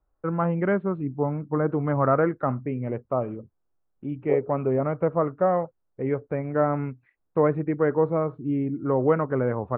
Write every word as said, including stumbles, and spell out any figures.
más ingresos y pon, ponle tú, mejorar el campín, el estadio. Y que cuando ya no esté Falcao, ellos tengan todo ese tipo de cosas y lo bueno que le dejó